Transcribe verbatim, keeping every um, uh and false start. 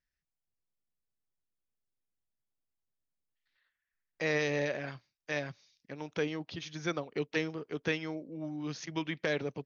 É, é, eu não tenho o que te dizer, não. Eu tenho, eu tenho o símbolo do Império da,